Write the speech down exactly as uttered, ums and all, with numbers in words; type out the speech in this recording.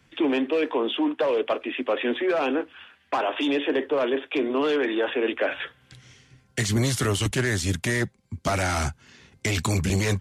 instrumento de consulta o de participación ciudadana para fines electorales, que no debería ser el caso. Exministro, eso quiere decir que para el cumplimiento